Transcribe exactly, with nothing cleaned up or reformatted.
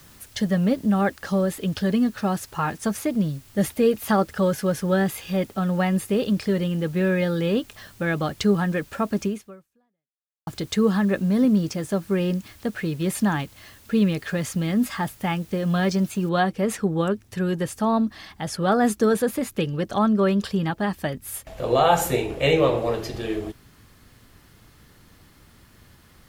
to the mid-north coast, including across parts of Sydney. The state's south coast was worst hit on Wednesday, including in the Burial Lake, where about two hundred properties were flooded after two hundred millimeters of rain the previous night. Premier Chris Minns has thanked the emergency workers who worked through the storm, as well as those assisting with ongoing cleanup efforts. The last thing anyone wanted to do